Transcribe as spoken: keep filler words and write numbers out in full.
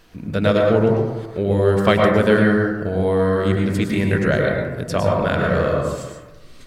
the Nether Portal, or fight the Wither, or even defeat the Ender Dragon. It's all a matter of